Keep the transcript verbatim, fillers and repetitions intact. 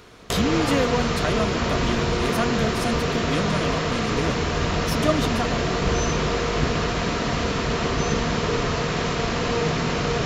김재원 자유한국당 예산결산특위 위원장을 맡고 있는데요. 추경심사